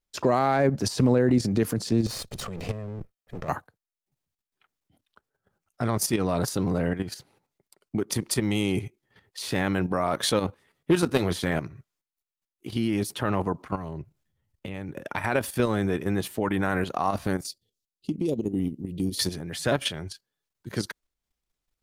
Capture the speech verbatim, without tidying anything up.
Describe the similarities and differences between him and Brock. I don't see a lot of similarities. But to, to me, Sham and Brock. So here's the thing with Sham. He is turnover prone. And I had a feeling that in this 49ers offense, he'd be able to re- reduce his interceptions because